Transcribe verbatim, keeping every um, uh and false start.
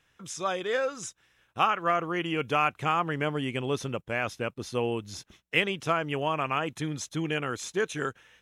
Website is hot rod radio dot com. Remember, you can listen to past episodes anytime you want on iTunes, TuneIn, or Stitcher.